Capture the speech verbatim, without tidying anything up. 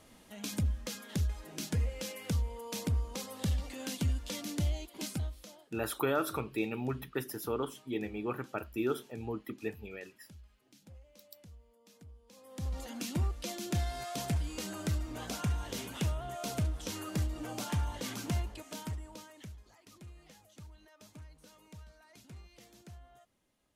Las cuevas contienen múltiples tesoros y enemigos repartidos en múltiples niveles.